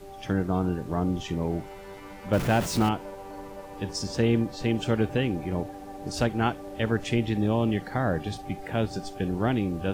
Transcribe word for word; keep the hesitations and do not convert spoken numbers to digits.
turn it on and it runs, you know. But that's not, it's the same same sort of thing, you know. It's like not ever changing the oil in your car. Just because it's been running